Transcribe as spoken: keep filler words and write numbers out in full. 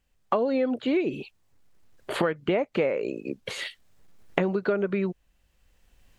O M G, for decades. And we're going to be